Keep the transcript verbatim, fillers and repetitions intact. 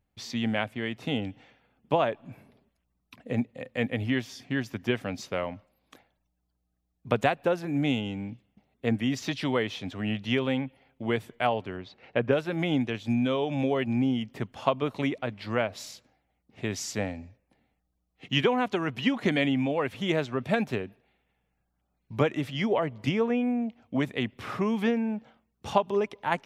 see in Matthew eighteen. But, and, and, and here's, here's the difference though. But that doesn't mean in these situations when you're dealing with elders, that doesn't mean there's no more need to publicly address his sin. You don't have to rebuke him anymore if he has repented. But if you are dealing with a proven public